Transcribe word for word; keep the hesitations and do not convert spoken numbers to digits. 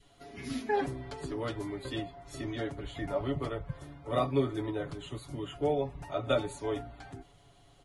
Сегодня мы всей семьей пришли на выборы в родную для меня Клишевскую школу, отдали свой